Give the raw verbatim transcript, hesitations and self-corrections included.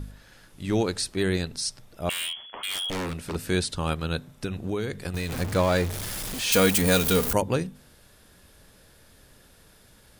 your experience uh, for the first time and it didn't work, and then a guy showed you how to do it properly?